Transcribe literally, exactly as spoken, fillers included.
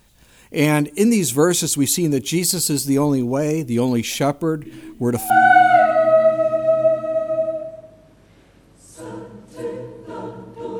And in these verses, we've seen that Jesus is the only way, the only shepherd. We're to